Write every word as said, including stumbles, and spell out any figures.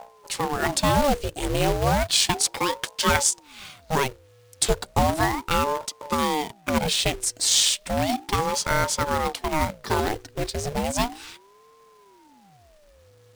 Toronto, the Emmy Awards, Schitt's Creek just, like, took over, and the uh, Schitt's streak, as uh, someone on Twitter called it, which is amazing.